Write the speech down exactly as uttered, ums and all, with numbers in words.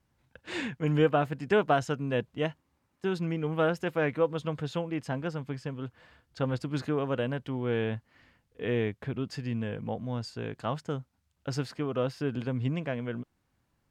Men mere bare fordi, det var bare sådan, at ja, det var sådan min umiddelbart også derfor, jeg har gjort mig sådan nogle personlige tanker, som for eksempel, Thomas, du beskriver, hvordan at du øh, øh, kørte ud til din øh, mormors øh, gravsted, og så skriver du også øh, lidt om hende en gang imellem.